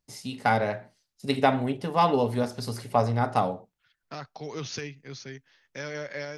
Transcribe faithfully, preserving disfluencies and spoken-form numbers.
Si, cara, você tem que dar muito valor, viu, às pessoas que fazem Natal. Ah, co- eu sei, eu sei. É, é,